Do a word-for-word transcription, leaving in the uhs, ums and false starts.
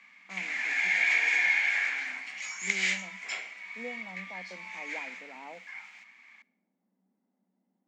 อ่านหนังสือพิมพ์วันนี้ดีนะเรื่องนั้นกลายเป็นข่าวใหญ่ไปแล้ว